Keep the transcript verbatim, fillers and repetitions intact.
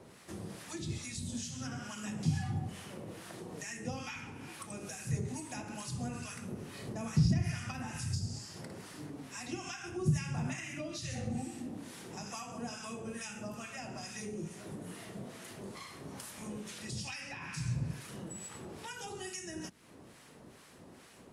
which is institutional monarchy. There is dollar, but there's a group that must monitor. There were checks and balances. And you know what people say about many don't share who about what about what about what about labor. You destroy that. Not just making them